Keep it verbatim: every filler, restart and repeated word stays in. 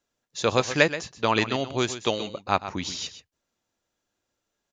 se reflète dans les nombreuses tombes à puits.